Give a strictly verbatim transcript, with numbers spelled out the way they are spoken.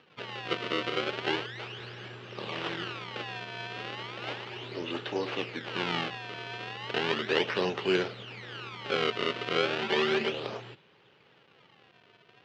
There was a toss-up between going to Beltran Clear and going into